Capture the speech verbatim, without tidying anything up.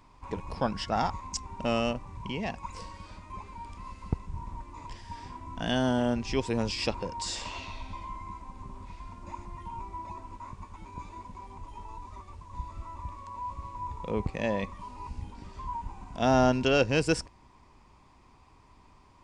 Gonna crunch that. Uh, yeah. And she also has Shuppet. Okay. And uh, here's this